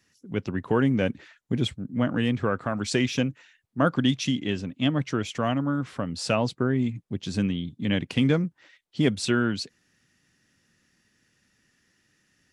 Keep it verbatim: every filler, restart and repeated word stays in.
with the recording that we just went right into our conversation. Mark Radici is an amateur astronomer from Salisbury, which is in the United Kingdom. He observes